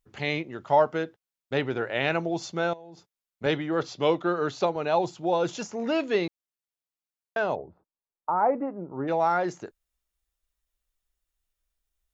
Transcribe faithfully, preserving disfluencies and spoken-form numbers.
paint, your carpet. Maybe their animal smells. Maybe you're a smoker or someone else was. Just living smells. I didn't realize that